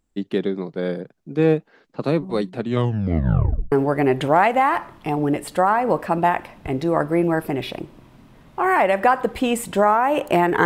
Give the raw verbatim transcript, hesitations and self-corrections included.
いけるので、で、例えばイタリアンも。And we're going to dry that, and when it's dry, we'll come back and do our greenware finishing. All right, I've got the piece dry, and